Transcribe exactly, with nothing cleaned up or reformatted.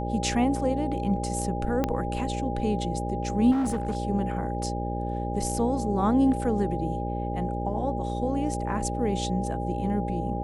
He translated into superb orchestral pages the dreams of the human heart, the soul's longing for liberty, and all the holiest aspirations of the inner being.